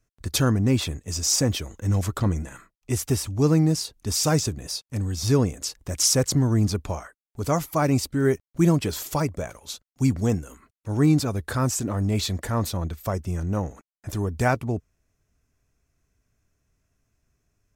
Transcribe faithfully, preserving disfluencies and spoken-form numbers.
Determination is essential in overcoming them. It's this willingness, decisiveness, and resilience that sets Marines apart. With our fighting spirit, we don't just fight battles, we win them. Marines are the constant our nation counts on to fight the unknown. And through adaptable